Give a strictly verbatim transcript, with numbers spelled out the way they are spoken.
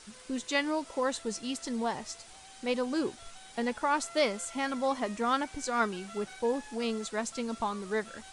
whose general course was east and west, made a loop, and across this Hannibal had drawn up his army with both wings resting upon the river.